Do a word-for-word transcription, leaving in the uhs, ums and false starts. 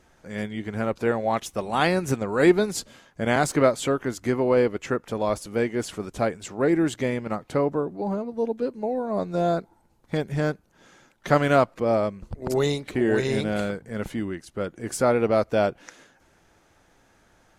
And you can head up there and watch the Lions and the Ravens and ask about Circa's giveaway of a trip to Las Vegas for the Titans-Raiders game in October. We'll have a little bit more on that, hint, hint, coming up um, wink, here wink. In, a, in a few weeks. But excited about that.